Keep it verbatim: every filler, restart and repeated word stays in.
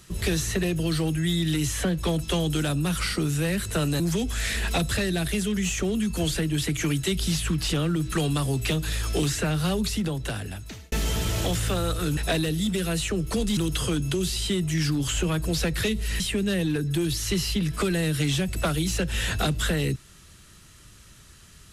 Célèbre aujourd'hui les cinquante ans de la Marche verte, un nouveau après la résolution du Conseil de sécurité qui soutient le plan marocain au Sahara occidental. Enfin, à la libération conditionnelle, notre dossier du jour sera consacré au conditionnel de Cécile Collère et Jacques Paris après